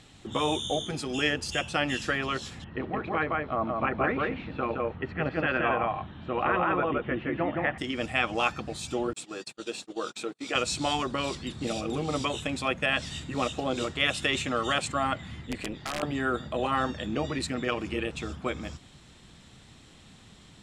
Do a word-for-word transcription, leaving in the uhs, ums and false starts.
The boat opens the lid, steps on your trailer. It works, it works by, by um, vibration, vibration, so, so it's going to set, set it off. So, so I, I love it because you don't have to even have lockable storage lids for this to work. So if you got a smaller boat, you, you know, aluminum boat, things like that, you want to pull into a gas station or a restaurant, you can arm your alarm and nobody's going to be able to get at your equipment.